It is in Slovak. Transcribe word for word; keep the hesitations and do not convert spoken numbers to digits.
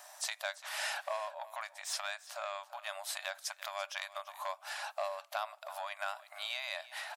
tak okolitý svet bude musieť akceptovať, že jednoducho tam vojna nie je.